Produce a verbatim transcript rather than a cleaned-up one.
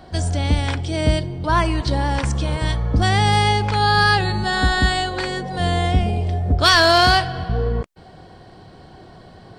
Understand, kid, why you just can't play for a night with me. Cloud.